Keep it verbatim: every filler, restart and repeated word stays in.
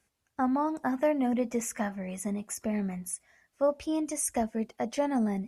Among other noted discoveries and experiments, Vulpian discovered adrenaline